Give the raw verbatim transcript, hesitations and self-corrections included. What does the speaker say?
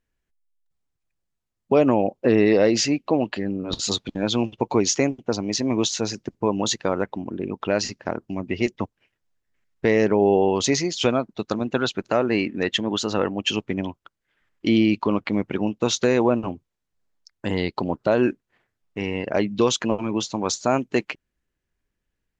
Bueno, eh, ahí sí como que nuestras opiniones son un poco distintas. A mí sí me gusta ese tipo de música, ¿verdad? Como le digo, clásica, algo más viejito. Pero sí, sí, suena totalmente respetable y de hecho me gusta saber mucho su opinión. Y con lo que me pregunta usted, bueno, eh, como tal, eh, hay dos que no me gustan bastante,